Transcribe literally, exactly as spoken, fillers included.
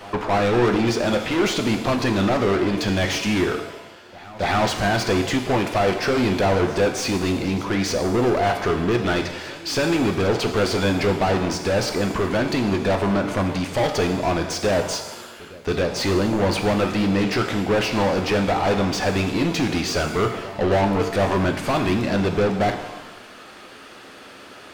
priorities and appears to be punting another into next year. The House passed a two point five trillion dollars debt ceiling increase a little after midnight, sending the bill to President Joe Biden's desk and preventing the government from defaulting on its debts. The debt ceiling was one of the major congressional agenda items heading into December, along with government funding and the Build Back